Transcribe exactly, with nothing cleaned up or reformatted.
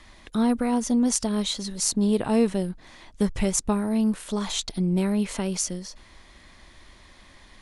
Eyebrows and moustaches were smeared over the perspiring, flushed and merry faces.